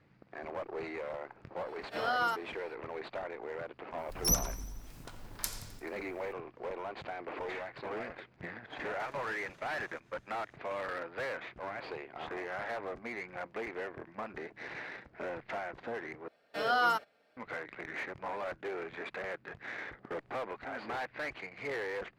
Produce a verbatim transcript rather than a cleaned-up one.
And what we uh, what we start, uh. be sure that when we start it, we're ready to follow through on it. Do you think you can wait till, wait till lunchtime before you accelerate? Oh, yes, yes, sure. I've already invited him, but not for uh, this. Oh, I see. Uh-huh. See, I have a meeting, I believe, every Monday, uh, five thirty with uh. Democratic leadership. All I do is just add the Republicans. My thinking here is